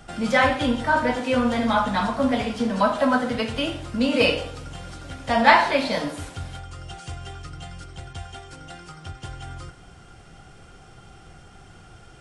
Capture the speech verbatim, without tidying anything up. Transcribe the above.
నిజాయితీ ఇంకా బ్రతికే ఉందని మాకు నమ్మకం కలిగించిన మొట్టమొదటి వ్యక్తి మీరే. కంగ్రాచులేషన్స్.